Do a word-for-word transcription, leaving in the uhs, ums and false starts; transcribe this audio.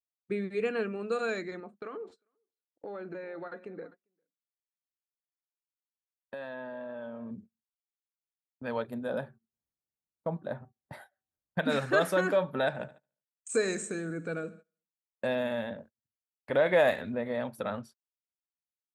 ¿Vivir en el mundo de Game of Thrones o el de Walking Dead? Eh, The Walking Dead es complejo. Bueno, los dos son complejos. Sí, sí, literal. Eh, creo que de Game of Thrones.